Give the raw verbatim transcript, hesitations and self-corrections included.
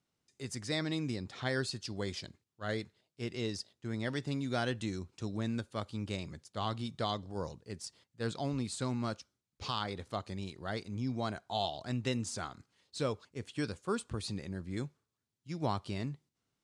it's examining the entire situation, right? It is doing everything you got to do to win the fucking game. It's dog eat dog world. It's there's only so much pie to fucking eat, right? And you want it all and then some. So if you're the first person to interview, you walk in,